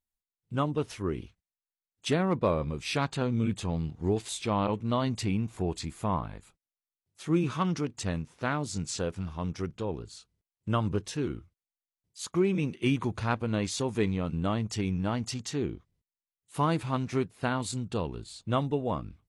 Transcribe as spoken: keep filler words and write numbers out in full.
Number three. Jeroboam of Chateau Mouton, Rothschild, nineteen forty-five. three hundred ten thousand seven hundred dollars. Number two. Screaming Eagle Cabernet Sauvignon, nineteen ninety-two. five hundred thousand dollars. Number one.